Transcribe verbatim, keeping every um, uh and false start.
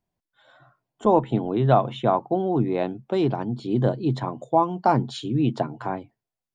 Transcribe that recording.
作品围绕小公务员贝南吉的一场荒诞奇遇展开。